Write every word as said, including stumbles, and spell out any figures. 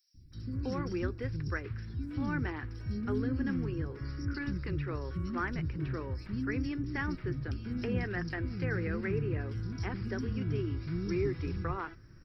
four-wheel disc brakes, floor mats, aluminum wheels, cruise control, climate control, premium sound system, A M F M stereo radio, F W D, rear defrost.